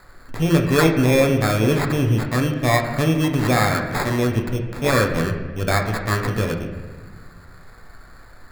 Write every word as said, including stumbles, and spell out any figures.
became a great man by enlisting his unthought, hungry desire for someone to take care of him without responsibility.